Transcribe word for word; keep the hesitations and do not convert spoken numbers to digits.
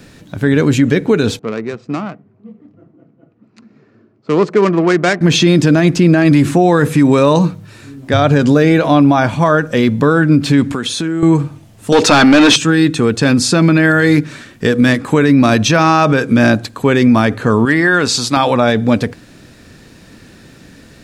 I figured it was ubiquitous, but I guess not. So let's go into the Wayback Machine to nineteen ninety-four, if you will. God had laid on my heart a burden to pursue full-time ministry, to attend seminary. It meant quitting my job. It meant quitting my career. This is not what I went to